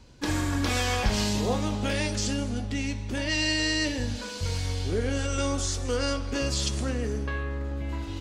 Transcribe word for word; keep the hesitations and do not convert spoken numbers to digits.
Woman banks in the deep end, where I lost my best friend.